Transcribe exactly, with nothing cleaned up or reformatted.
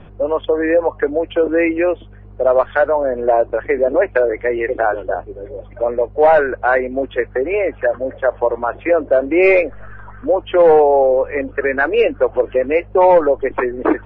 no nos olvidemos que muchos de ellos trabajaron en la tragedia nuestra de Calle Salta, con lo cual hay mucha experiencia, mucha formación también, mucho entrenamiento, porque en esto lo que se necesita